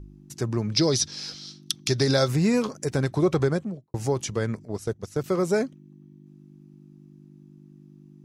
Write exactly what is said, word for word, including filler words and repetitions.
בלום ג'ויס, כדי להבהיר את הנקודות הבאמת מורכבות שבהן הוא עוסק בספר הזה.